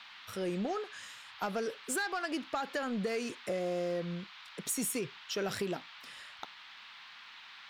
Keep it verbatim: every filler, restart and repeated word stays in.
אחרי אימון, אבל זה בוא נגיד פאטרן די אה, בסיסי של אכילה.